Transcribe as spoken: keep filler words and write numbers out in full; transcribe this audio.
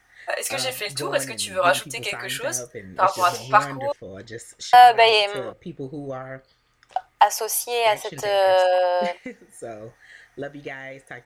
Est-ce que j'ai fait le tour? Est-ce que tu veux rajouter quelque chose par rapport à ton parcours? euh, ben, Associé à cette... Euh...